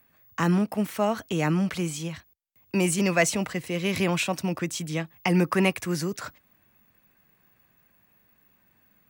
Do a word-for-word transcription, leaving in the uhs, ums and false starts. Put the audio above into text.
à mon confort et à mon plaisir. Mes innovations préférées réenchantent mon quotidien. Elles me connectent aux autres.